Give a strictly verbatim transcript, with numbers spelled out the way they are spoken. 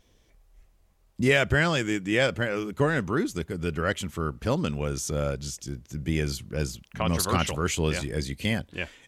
Yeah, apparently, the yeah, apparently, according to Bruce, the the direction for Pillman was uh, just to, to be as as most controversial as yeah. you, as you can. Yeah,